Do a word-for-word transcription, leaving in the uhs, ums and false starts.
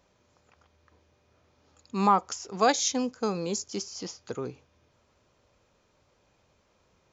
макс ващенко вместе с сестрой